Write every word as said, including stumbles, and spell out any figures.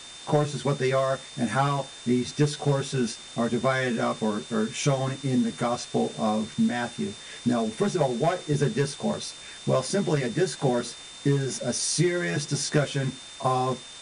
courses, what they are, and how these discourses are divided up or, or shown in the Gospel of Matthew. Now, first of all, what is a discourse? Well, simply a discourse is a serious discussion of